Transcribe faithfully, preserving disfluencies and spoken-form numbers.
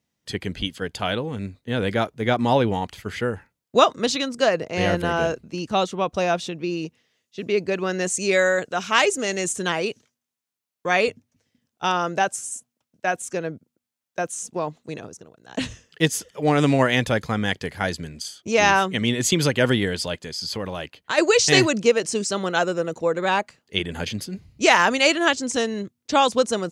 to compete for a title, and yeah, they got they got mollywomped for sure. Well, Michigan's good, and uh, good. The college football playoff should be should be a good one this year. The Heisman is tonight, right? Um, that's that's gonna that's well, we know who's gonna win that. It's one of the more anticlimactic Heismans. Yeah, I mean, it seems like every year is like this. It's sort of like I wish eh. they would give it to someone other than a quarterback. Aiden Hutchinson. Yeah, I mean, Aiden Hutchinson, Charles Woodson was